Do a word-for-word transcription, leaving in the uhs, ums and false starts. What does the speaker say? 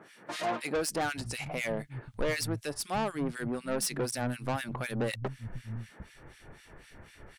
It goes down just a hair, whereas with the small reverb, you'll notice it goes down in volume quite a bit.